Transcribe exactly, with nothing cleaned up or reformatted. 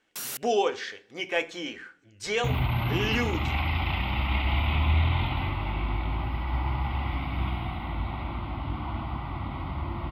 Больше никаких дел, люди.